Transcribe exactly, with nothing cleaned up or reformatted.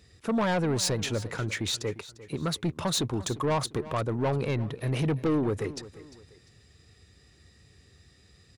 For my other essential of a country stick, it must be possible to grasp it by the wrong end and hit a ball with it.